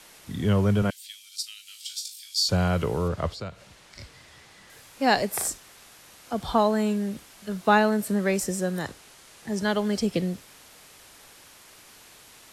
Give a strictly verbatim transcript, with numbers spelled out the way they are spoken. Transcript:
you know, Linda and I feel that it's not enough just to feel sad or upset. Yeah, it's appalling, the violence and the racism that has not only taken